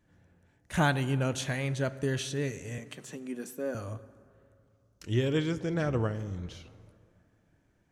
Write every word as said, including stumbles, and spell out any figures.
kind of, you know, change up their shit and continue to sell. Yeah, they just didn't have the range.